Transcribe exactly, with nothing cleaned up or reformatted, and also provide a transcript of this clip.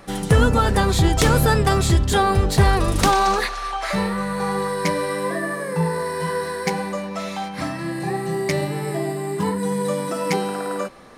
如果当时，就算当时中成空。